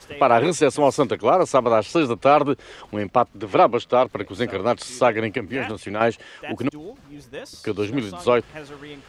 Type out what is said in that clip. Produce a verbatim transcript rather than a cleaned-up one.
Para a recepção ao Santa Clara, sábado às seis da tarde, um empate deverá bastar para que os encarnados se sagrem campeões nacionais, o que não que dois mil e dezoito